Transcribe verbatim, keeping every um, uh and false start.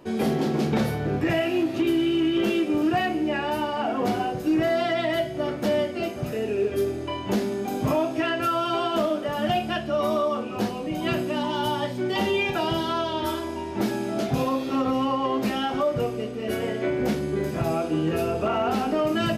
電気ぐらいにゃ忘れさせてくれる他の誰かと飲み明かして言えば心がほどけて神山の中